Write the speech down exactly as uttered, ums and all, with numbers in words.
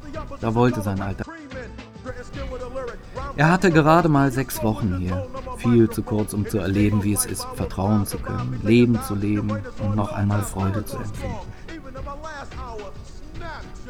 Da wollte sein Alter. Er hatte gerade mal sechs Wochen hier. Viel zu kurz, um zu erleben, wie es ist, vertrauen zu können, Leben zu leben und noch einmal Freude zu empfinden.